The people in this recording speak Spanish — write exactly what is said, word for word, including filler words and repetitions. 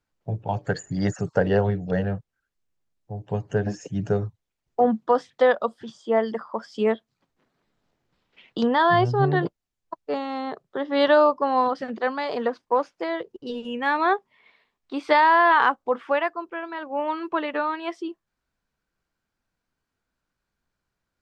Un póster, sí, eso estaría muy bueno. Un póstercito. Un póster oficial de Josier. Y nada, eso en Ujú. realidad que prefiero como centrarme en los póster y nada más. Quizá por fuera comprarme algún polerón y así.